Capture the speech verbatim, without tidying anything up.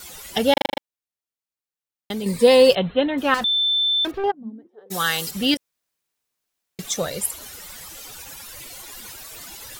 Again, ending day, a dinner gathering, simply a moment to unwind. These are a choice.